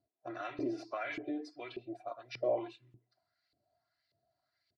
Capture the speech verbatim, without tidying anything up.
Anhand dieses Beispiels wollte ich Ihnen veranschaulichen,